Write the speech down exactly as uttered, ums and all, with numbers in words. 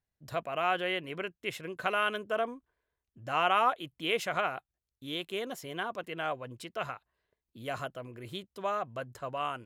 युद्धपराजयनिवृत्तिशृङ्खलानन्तरं दारा इत्येषः एकेन सेनापतिना वञ्चितः, यः तं गृहीत्वा बद्धवान्।